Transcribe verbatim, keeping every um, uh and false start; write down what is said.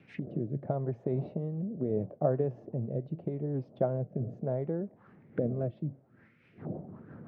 features a conversation with artists and educators Jonathan Snyder, Ben Leshy.